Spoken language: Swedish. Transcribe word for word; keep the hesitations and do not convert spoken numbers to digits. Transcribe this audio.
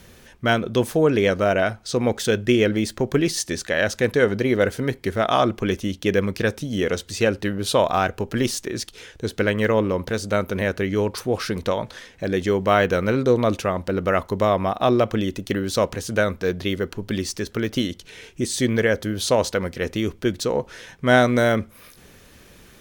Men de får ledare som också är delvis populistiska. Jag ska inte överdriva det för mycket, för all politik i demokratier och speciellt i U S A är populistisk. Det spelar ingen roll om presidenten heter George Washington eller Joe Biden eller Donald Trump eller Barack Obama. Alla politiker i U S A, presidenter, driver populistisk politik. I synnerhet U S As demokrati är uppbyggd så. Men...